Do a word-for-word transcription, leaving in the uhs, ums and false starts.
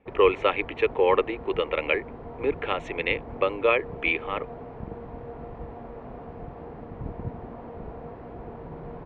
പ്രോത്സാഹിപ്പിച്ച കോടതി കുതന്ത്രങ്ങൾ മീർ ഖാസിമിനെ ബംഗാൾ, ബീഹാർ